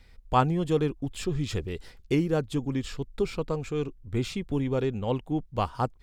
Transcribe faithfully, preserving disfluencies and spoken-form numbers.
পানীয় জলের উৎস হিসেবে, এই রাজ্যগুলির সত্তর শতাংশের বেশি পরিবারের নলকূপ বা হাত